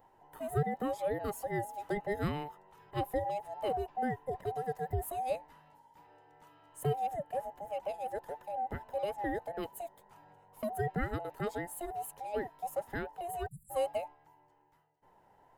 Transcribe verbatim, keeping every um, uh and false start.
Très avantageeux, la sieste vie temporaire. Informez-vous avec nous auprès de votre conseiller. Saviez-vous que vous pouvez payer votre prime par prélèvement automatique? Faites un part à notre agent service client qui se fera un plaisir de vous aider.